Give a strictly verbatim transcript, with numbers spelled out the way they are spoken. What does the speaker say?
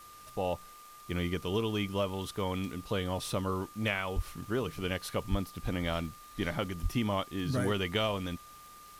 softball. You know, you get the little league levels going and playing all summer now, really for the next couple months, depending on, you know, how good the team is right. and where they go. And then